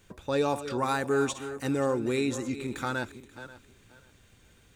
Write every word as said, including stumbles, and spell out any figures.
playoff drivers, and there are ways that you can kind of